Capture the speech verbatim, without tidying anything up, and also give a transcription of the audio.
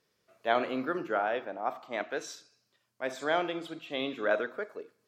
Down Ingram Drive and off campus, my surroundings would change rather quickly.